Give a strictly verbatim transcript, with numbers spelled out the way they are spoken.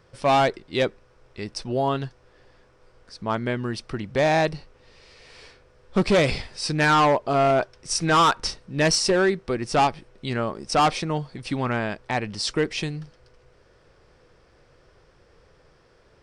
If I, yep, it's one, because my memory's pretty bad. Okay, so now uh, it's not necessary, but it's op you know it's optional if you want to add a description.